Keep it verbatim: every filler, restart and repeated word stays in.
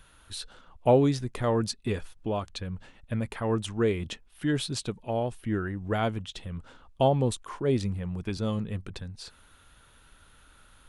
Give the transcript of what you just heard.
Always the coward's if blocked him, and the coward's rage, fiercest of all fury, ravaged him, almost crazing him with his own impotence.